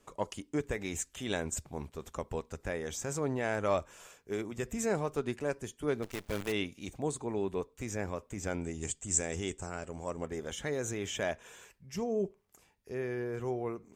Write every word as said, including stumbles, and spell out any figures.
aki öt egész kilenc pontot kapott a teljes szezonjára. Ugye tizenhatodik lett, és tulajdonképpen végig itt mozgolódott, tizenhat, tizennégy és tizenhét a három harmadéves helyezése. Joe ról